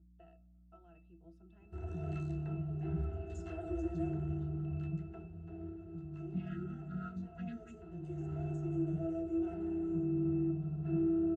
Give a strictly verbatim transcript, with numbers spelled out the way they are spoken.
that a lot of people sometimes